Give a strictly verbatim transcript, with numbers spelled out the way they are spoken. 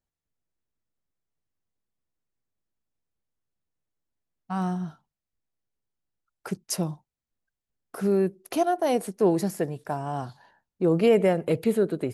아, 그쵸. 그 캐나다에서 또 오셨으니까 여기에 대한 에피소드도